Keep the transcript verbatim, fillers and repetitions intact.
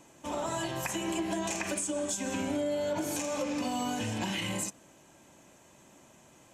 Thinking of, but don't you ever fall apart. I